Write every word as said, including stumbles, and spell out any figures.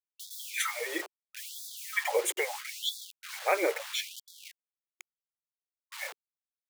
はい。とか作るのが何が楽しい？